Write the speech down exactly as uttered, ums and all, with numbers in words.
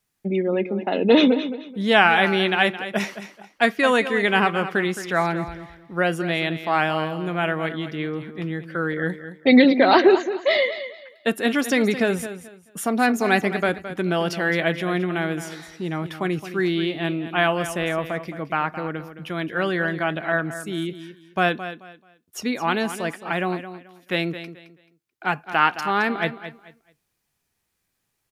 be really competitive. Yeah, I mean, I I feel like you're gonna have a pretty strong resume and file no matter what you do in your career. Fingers crossed. It's interesting because sometimes when I think about the military, I joined when I was, you know, twenty-three, and I always say, oh, if I could go back, I would have joined earlier and gone to R M C. But to be honest, like, I don't think at that time, I